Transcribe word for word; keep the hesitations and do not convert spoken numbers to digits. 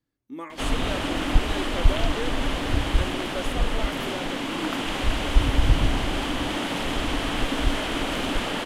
معصية من الكبائر أن نتسرع إلى